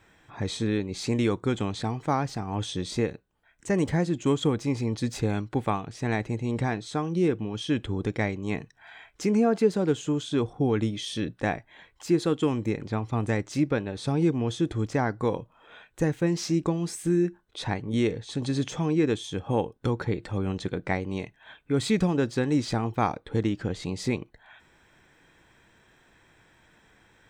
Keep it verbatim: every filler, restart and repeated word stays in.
还是你心里有各种想法想要实现？在你开始着手进行之前，不妨先来听听看商业模式图的概念。今天要介绍的书是《获利世代》，介绍重点将放在基本的商业模式图架构，在分析公司、产业甚至是创业的时候，都可以套用这个概念，有系统的整理想法，推理可行性。